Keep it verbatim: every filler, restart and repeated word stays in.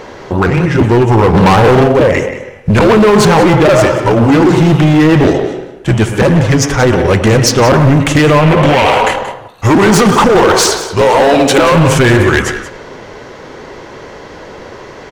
range of over a mile away. No one knows how he does it, but will he be able to defend his title against our new kid on the block, who is, of course, the hometown favorite?